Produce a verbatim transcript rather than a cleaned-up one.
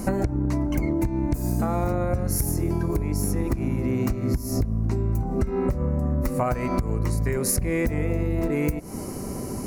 Ah, se tu me seguires, farei todos teus quereres.